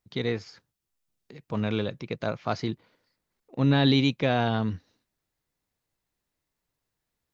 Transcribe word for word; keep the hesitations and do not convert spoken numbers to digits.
quieres eh, ponerle la etiqueta fácil, una lírica